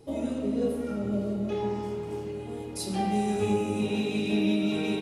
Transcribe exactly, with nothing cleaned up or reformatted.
beautiful to me.